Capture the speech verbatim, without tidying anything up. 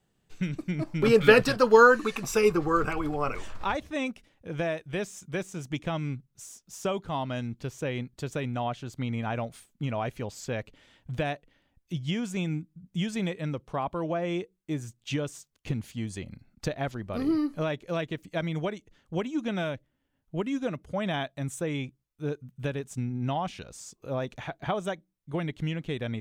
We invented the word. We can say the word how we want to. I think that this this has become so common to say to say nauseous, meaning I don't, you know, I feel sick, that using using it in the proper way is just confusing to everybody. Mm-hmm. Like like if I mean, what what are you gonna what are you gonna point at and say that that it's nauseous? Like how, how is that going to communicate anything?